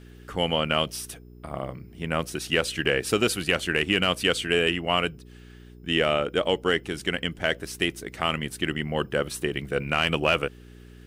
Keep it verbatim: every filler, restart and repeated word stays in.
Cuomo announced um, he announced this yesterday. So this was yesterday. He announced yesterday that he wanted the uh, the outbreak is going to impact the state's economy. It's going to be more devastating than nine eleven.